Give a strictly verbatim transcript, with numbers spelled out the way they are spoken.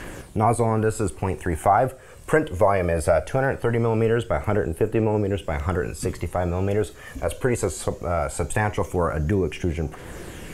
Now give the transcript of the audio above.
Nozzle on this is zero point three five. Print volume is uh, two hundred thirty millimeters by one hundred fifty millimeters by one hundred sixty-five millimeters. That's pretty su uh, substantial for a dual extrusion.